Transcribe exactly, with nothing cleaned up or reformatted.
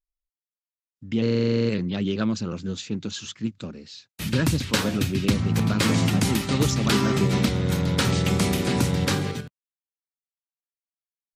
Bien, ya llegamos a los doscientos suscriptores. Gracias por ver los videos de Banco y todos a bailar.